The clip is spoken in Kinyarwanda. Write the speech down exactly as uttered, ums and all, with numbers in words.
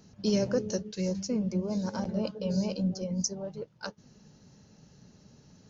iya gatatu yatsindiwe na Alain Aime Ingenzi wari